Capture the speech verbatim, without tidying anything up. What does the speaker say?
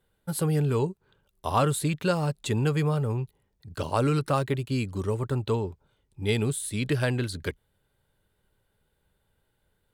సమయంలో ఆరు సీట్ల ఆ చిన్న విమానం గాలుల తాకిడికి గురవ్వటంతో నేను సీటు హ్యాండిల్స్ గట్టిగా